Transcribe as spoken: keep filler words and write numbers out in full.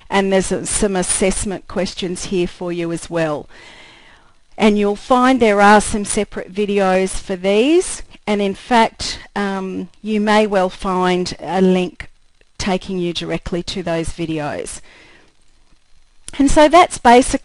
and there's some assessment questions here for you as well. And you'll find there are some separate videos for these, and in fact um, you may well find a link taking you directly to those videos. And so that's basically